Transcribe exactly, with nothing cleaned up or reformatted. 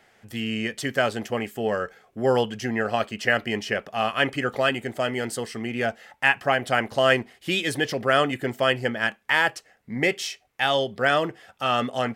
the two thousand twenty-four World Junior Hockey Championship. Uh, I'm Peter Klein. You can find me on social media at Primetime Klein. He is Mitchell Brown. You can find him at, at Mitch L. Brown um, on